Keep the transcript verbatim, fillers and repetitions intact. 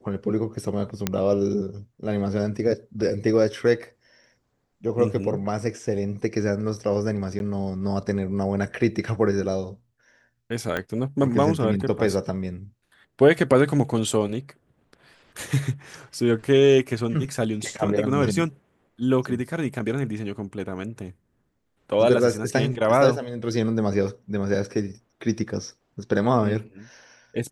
con el público que está muy acostumbrado a la animación antigua de, antigua de Shrek, yo creo que por Ujú. más excelente que sean los trabajos de animación, no, no va a tener una buena crítica por ese lado, Exacto, ¿no? Va- porque el Vamos a ver qué sentimiento pasa. pesa también. Puede que pase como con Sonic. Se vio que, que Mm. Sonic salió en Que Sonic cambiaron una el... versión, lo Sí. criticaron y cambiaron el diseño completamente. Es Todas las verdad, es- escenas que habían están, esta vez grabado. también recibieron demasiados, demasiadas cri- críticas. Esperemos a ver. Ujú.